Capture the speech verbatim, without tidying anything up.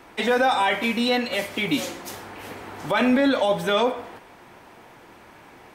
Measure the R T D and F T D. One will observe